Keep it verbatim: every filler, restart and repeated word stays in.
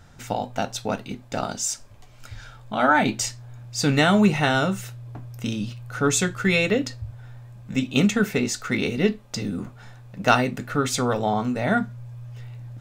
Default, that's what it does. All right, so now we have the cursor created, the interface created to guide the cursor along there.